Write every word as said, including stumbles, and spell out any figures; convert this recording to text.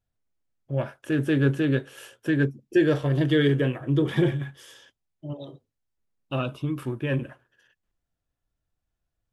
哇，这这个这个这个这个好像就有点难度了。嗯啊，挺普遍的。